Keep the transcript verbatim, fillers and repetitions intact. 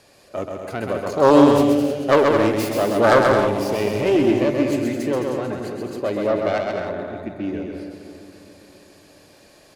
a kind of a closed outreach by Wellesley saying, hey, we have these retail clinics. It looks by your background, it could be a